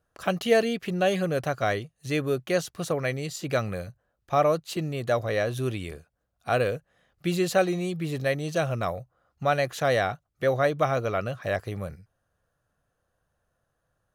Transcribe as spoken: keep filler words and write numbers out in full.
"खान्थियारि फिन्नाय होनो थाखाय जेबो केस फोसावनायनि सिगांनो भारत-चीननि दावहाया जुरियो आरो बिजिरसालिनि बिजिरनायनि जाहोनाव मानेकशॉआ बेवहाय बाहागो लानो हायाखैमोन।"